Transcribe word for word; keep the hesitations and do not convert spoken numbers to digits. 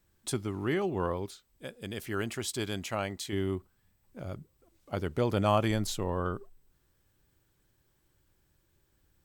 to the real world, and if you're interested in trying to uh, either build an audience or